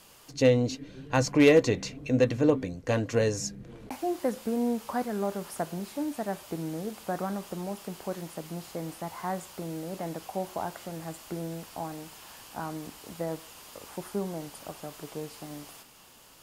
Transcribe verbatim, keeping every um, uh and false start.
change has created in the developing countries. I think there's been quite a lot of submissions that have been made, but one of the most important submissions that has been made and the call for action has been on um, the fulfillment of the obligations.